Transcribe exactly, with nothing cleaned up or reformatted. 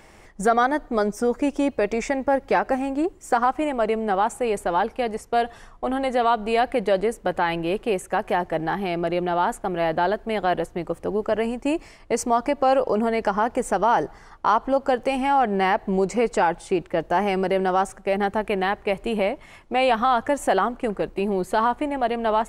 जमानत मनसूखी की पिटीशन पर क्या कहेंगी? सहाफ़ी ने मरियम नवाज से ये सवाल किया, जिस पर उन्होंने जवाब दिया कि जजेस बताएंगे कि इसका क्या करना है। मरियम नवाज कमरे अदालत में गैर रस्मी गुफ्तगू कर रही थी। इस मौके पर उन्होंने कहा कि सवाल आप लोग करते हैं और नैब मुझे चार्जशीट करता है। मरियम नवाज का कहना था कि नैब कहती है मैं यहाँ आकर सलाम क्यों करती हूँ। सहाफ़ी ने मरियम नवाज